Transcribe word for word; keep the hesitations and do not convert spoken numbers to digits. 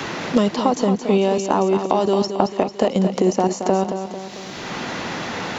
My thoughts and prayers are with all those affected in the disaster.